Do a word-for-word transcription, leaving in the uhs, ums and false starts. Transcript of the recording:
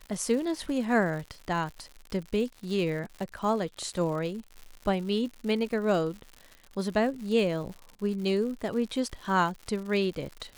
As soon as we heard that The Big Year, A College Story by Mead Minigerode was about Yale, we knew that we just had to read it.